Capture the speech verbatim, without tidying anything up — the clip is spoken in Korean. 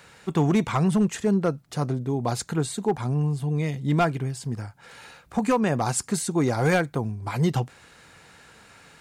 또 우리 방송 출연자들도 마스크를 쓰고 방송에 임하기로 했습니다. 폭염에 마스크 쓰고 야외 활동 많이 덥